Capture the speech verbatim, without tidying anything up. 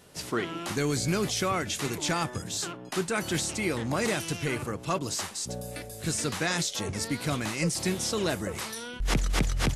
Free. There was no charge for the choppers, but Doctor Steele might have to pay for a publicist, because Sebastian has become an instant celebrity.